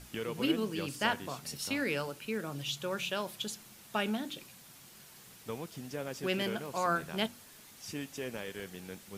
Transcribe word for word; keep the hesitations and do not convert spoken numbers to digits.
We believe that box of cereal appeared on the store shelf just by magic. Women are net